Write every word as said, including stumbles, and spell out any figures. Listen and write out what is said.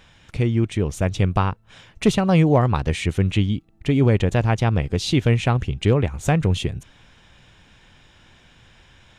K U 只有三千八，这相当于沃尔玛的十分之一。这意味着在他家每个细分商品只有两三种选择。